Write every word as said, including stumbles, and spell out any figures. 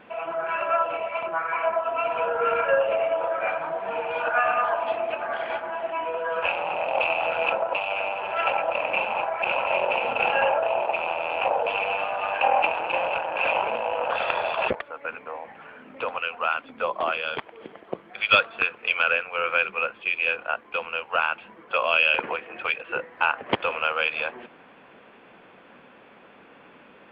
domino rad dot i o. If you'd like to email in, we're available at studio at domino rad dot i o, or you can tweet us at, at domino radio.